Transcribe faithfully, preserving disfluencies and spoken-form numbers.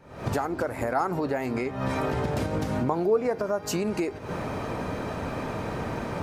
जानकर हैरान हो जाएंगे। मंगोलिया तथा चीन के